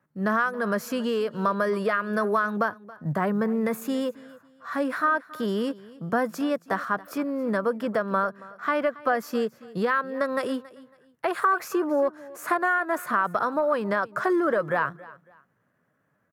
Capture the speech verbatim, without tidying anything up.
ꯅꯍꯥꯛꯅ ꯃꯁꯤꯒꯤ ꯃꯃꯜ ꯌꯥꯝꯅ ꯋꯥꯡꯕ ꯗꯥꯏꯃꯟ ꯑꯁꯤ ꯑꯩꯍꯥꯛꯀꯤ ꯕꯖꯦꯠꯇ ꯍꯥꯞꯆꯤꯟꯅꯕꯒꯤꯗꯃꯛ ꯍꯥꯏꯔꯛꯄ ꯑꯁꯤ ꯌꯥꯝꯅ ꯉꯛꯏ꯫ ꯑꯩꯍꯥꯛ ꯁꯤꯕꯨ ꯁꯅꯥꯅ ꯁꯥꯕ ꯑꯃ ꯑꯣꯏꯅ ꯈꯜꯂꯨꯔꯕ꯭ꯔꯥ?